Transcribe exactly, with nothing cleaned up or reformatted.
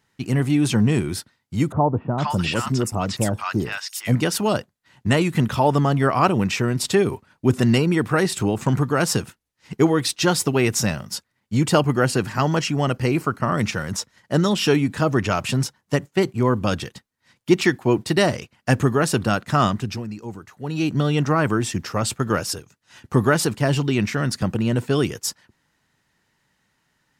interviews, or news, you call the shots call on the What's Your Podcast queue. And guess what? Now you can call them on your auto insurance too with the Name Your Price tool from Progressive. It works just the way it sounds. You tell Progressive how much you want to pay for car insurance, and they'll show you coverage options that fit your budget. Get your quote today at Progressive dot com to join the over twenty-eight million drivers who trust Progressive. Progressive Casualty Insurance Company and Affiliates.